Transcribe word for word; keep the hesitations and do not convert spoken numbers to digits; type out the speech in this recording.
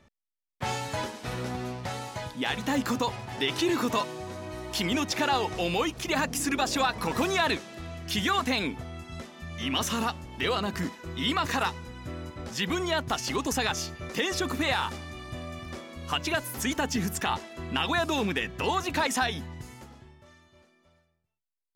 やりたいこと、できること、君の力を思いっきり発揮する場所はここにある。企業展。今さらではなく今から、自分に合った仕事探し転職フェア。はちがつついたちふつか名古屋ドームで同時開催。